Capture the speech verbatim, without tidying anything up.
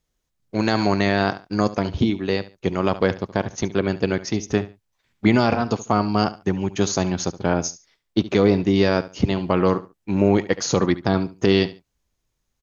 Una moneda no tangible que no la puedes tocar, simplemente no existe, vino agarrando fama de muchos años atrás y que hoy en día tiene un valor muy exorbitante